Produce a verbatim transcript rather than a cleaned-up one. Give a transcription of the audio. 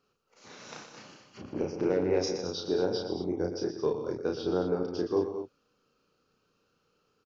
Gaztelaniaz eta euskaraz komunikatzeko gaitasuna neurtzeko